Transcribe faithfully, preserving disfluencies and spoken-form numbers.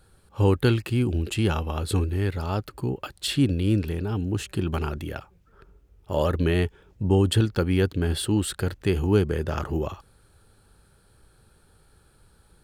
Hotel کی اونچی آوازوں نے رات کو اچھی نیند لینا مشکل بنا دیا، اور میں بوجھل طبیعت محسوس کرتے ہوئے بیدار ہوا۔